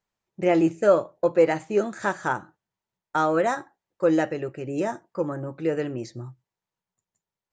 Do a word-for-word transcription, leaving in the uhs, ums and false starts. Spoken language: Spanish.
Realizó Operación Ja-Ja, ahora con la peluquería como núcleo del mismo.